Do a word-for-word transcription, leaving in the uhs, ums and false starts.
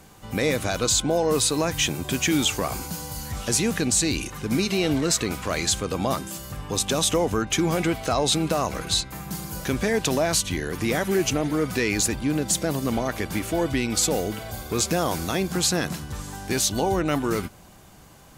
may have had a smaller selection to choose from. As you can see, the median listing price for the month was just over two hundred thousand dollars. Compared to last year, the average number of days that units spent on the market before being sold was down nine percent. This lower number of